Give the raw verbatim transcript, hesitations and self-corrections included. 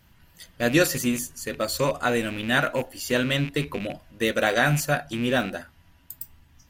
La diócesis se pasó a denominar oficialmente como de Braganza y Miranda.